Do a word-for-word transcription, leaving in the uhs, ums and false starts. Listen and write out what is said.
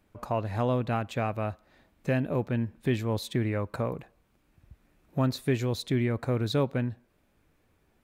called hello dot java, then open Visual Studio Code. Once Visual Studio Code is open,